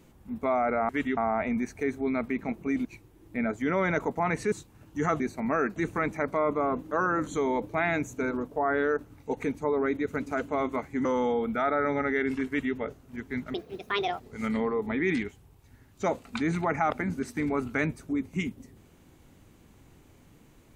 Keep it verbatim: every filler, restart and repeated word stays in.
but uh, video uh, in this case will not be completely. And as you know, in aquaponics, you have this submerged different type of uh, herbs or plants that require or can tolerate different type of uh, humidity. So that I don't want to get in this video, but you can, I mean, you can find it all in another of my videos. So this is what happens. The steam was bent with heat.